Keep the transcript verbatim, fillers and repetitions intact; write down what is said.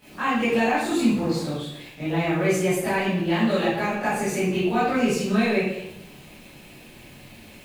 Al declarar sus impuestos, el I R S ya está enviando la carta sesenta y cuatro diecinueve